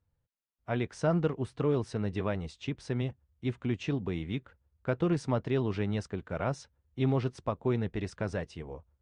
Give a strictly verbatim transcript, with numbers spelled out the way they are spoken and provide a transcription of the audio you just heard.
Александр устроился на диване с чипсами и включил боевик, который смотрел уже несколько раз, и может спокойно пересказать его,